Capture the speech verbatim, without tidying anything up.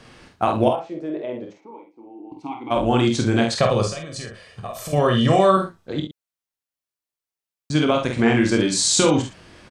Uh, Washington and Detroit. So we'll, we'll talk about one each of the next couple of segments here. Uh, for your... Uh, is it about the Commanders that is so